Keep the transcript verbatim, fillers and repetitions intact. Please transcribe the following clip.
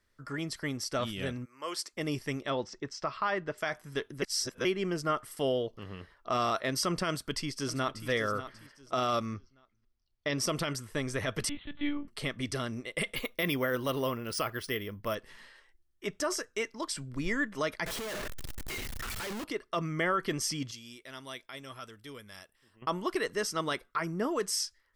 green screen stuff yep. than most anything else. It's to hide the fact that the, the stadium is not full, mm-hmm. uh, and sometimes Batista's not Batista's there. Not, Batista's um, not, and sometimes the things they have Batista do can't be done anywhere, let alone in a soccer stadium. But it doesn't. It looks weird. Like I can't. I look at American C G and I'm like, I know how they're doing that. Mm-hmm. I'm looking at this and I'm like, I know it's